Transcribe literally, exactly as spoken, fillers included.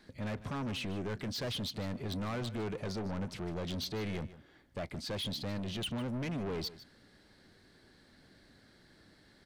And I promise you, their concession stand is not as good as the one at Three Legends Stadium. That concession stand is just one of many ways